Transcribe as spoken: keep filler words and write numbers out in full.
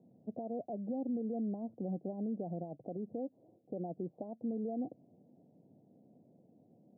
સરકારે અગિયાર million mask વહેંચવાની જાહેરાત કરી છે, જેમાંથી સાત મિલિયન